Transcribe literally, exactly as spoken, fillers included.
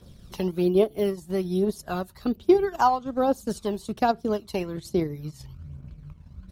Convenient is the use of computer algebra systems to calculate Taylor series.